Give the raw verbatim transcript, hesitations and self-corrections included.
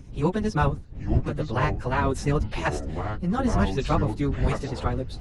He opened his mouth, but the black cloud sailed past, and not as much as a drop of dew moistened his dry lips.